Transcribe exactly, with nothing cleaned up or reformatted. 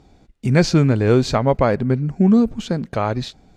Indersiden er lavet i samarbejde med den hundrede procent gratis